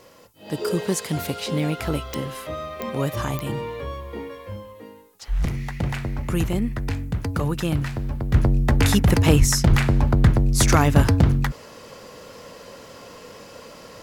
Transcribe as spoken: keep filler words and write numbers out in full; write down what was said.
The Cooper's Confectionery Collective. Worth hiding. Breathe in. Go again. Keep the pace. Striver.